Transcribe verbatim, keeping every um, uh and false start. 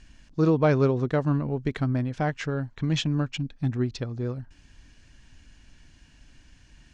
Little by little, the government will become manufacturer, commission merchant, and retail dealer.